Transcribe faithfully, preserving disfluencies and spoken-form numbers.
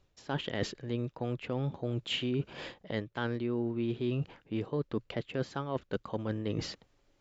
such as Lee Khoon Choy, Ho Ching and Tan Leo Wee Hin, we hope to capture some of the common names.